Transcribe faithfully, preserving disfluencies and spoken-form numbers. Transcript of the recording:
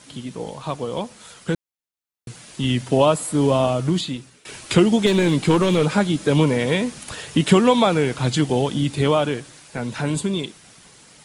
기도 하고요. 그래서 이 보아스와 룻이 결국에는 결혼을 하기 때문에 이 결론만을 가지고 이 대화를 그냥 단순히